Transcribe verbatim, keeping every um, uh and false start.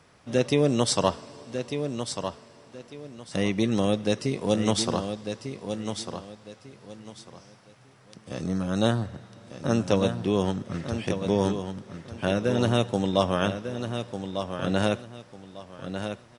والنصرة والنصرة أي بالمودة والنصرة والنصرة يعني معناه أن تودوهم أن تحبوهم هذا نهاكم الله عنه ونهاكم الله عنه